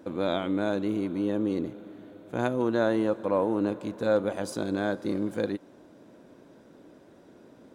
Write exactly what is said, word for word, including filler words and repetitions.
أعماله بيمينه، فهؤلاء يقرؤون كتاب حسنات فريد